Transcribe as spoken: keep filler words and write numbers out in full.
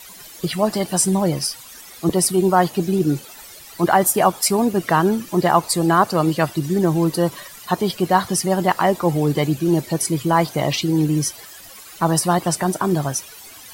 Ich wollte etwas Neues und deswegen war ich geblieben. Und als die Auktion begann und der Auktionator mich auf die Bühne holte, hatte ich gedacht, es wäre der Alkohol, der die Dinge plötzlich leichter erschienen ließ. Aber es war etwas ganz anderes.